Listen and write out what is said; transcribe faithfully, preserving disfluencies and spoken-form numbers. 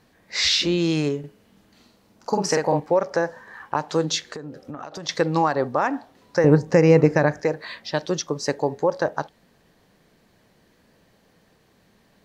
și cum se comportă atunci când, atunci când nu are bani, tărie de caracter, și atunci cum se comportă